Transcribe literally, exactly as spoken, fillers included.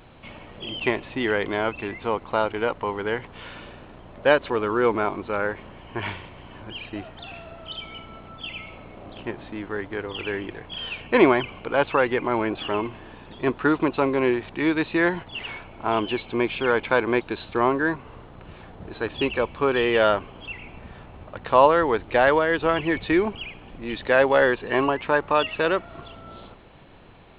you can't see right now because it's all clouded up over there. That's where the real mountains are. Let's see. Can't see very good over there either. Anyway, but that's where I get my winds from. Improvements I'm going to do this year, um, just to make sure I try to make this stronger, is I think I'll put a uh, a collar with guy wires on here too. Use guy wires and my tripod setup.